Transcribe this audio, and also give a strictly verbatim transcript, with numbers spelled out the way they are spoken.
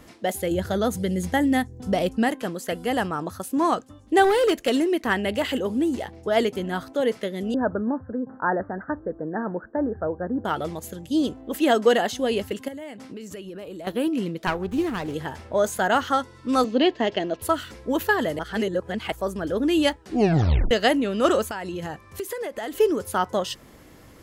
بس هي خلاص بالنسبة لنا بقت ماركة مسجلة مع مخصمات. نوال اتكلمت عن نجاح الأغنية وقالت إنها اختارت تغنيها بالمصري علشان حست إنها مختلفة وغريبة على المصريين وفيها جرأة شوية في الكلام مش زي باقي الأغاني اللي متعودين عليها. والصراحة نظرتها كانت صح، وفعلا احنا اللي كان حفظنا الأغنية تغني ونرقص عليها. في سنة ألفين وتسعتاشر